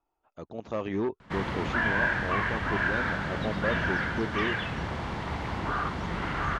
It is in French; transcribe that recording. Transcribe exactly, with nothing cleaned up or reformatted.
A contrario, d'autres Chinois n'ont aucun problème à combattre du côté